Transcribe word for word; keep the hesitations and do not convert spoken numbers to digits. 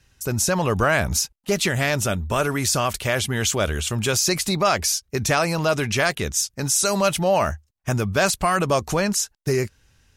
than similar brands. Get your hands on buttery soft cashmere sweaters from just sixty bucks, Italian leather jackets, and so much more. And the best part about Quince, they